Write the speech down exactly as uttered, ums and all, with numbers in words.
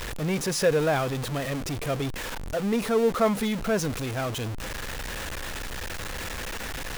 Anita said aloud into my empty cubby. Uh, Miko will come for you presently, Haljan.